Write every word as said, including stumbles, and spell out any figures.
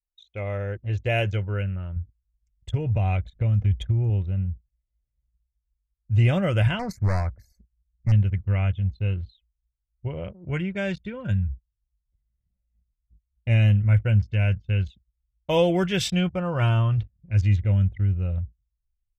start. His dad's over in the toolbox going through tools, and the owner of the house walks into the garage and says, what, what are you guys doing? And my friend's dad says, oh, we're just snooping around, as he's going through the